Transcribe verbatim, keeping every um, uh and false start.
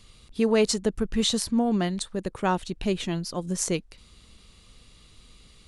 He waited the propitious moment with the crafty patience of the sick.